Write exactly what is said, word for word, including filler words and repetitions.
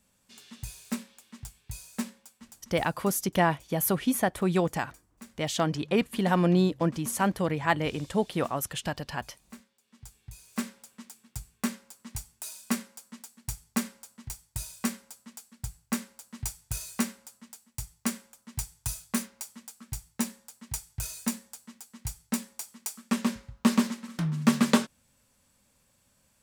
Der Akustiker Yasuhisa Toyota, der schon die Elbphilharmonie und die Suntory-Halle in Tokio ausgestattet hat.